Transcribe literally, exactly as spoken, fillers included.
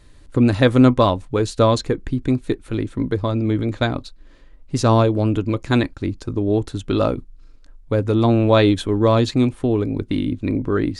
From the heaven above, where stars kept peeping fitfully from behind the moving clouds, his eye wandered mechanically to the waters below, where the long waves were rising and falling with the evening breeze.